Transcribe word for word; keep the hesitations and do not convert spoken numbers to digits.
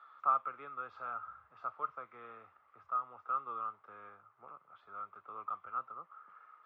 estaba perdiendo esa, esa fuerza que, que estaba mostrando durante, bueno, así durante todo el campeonato, ¿no?